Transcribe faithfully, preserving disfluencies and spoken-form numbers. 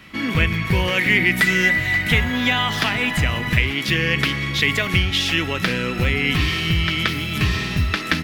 问过日子，天涯海角陪着你，谁叫你是我的唯一。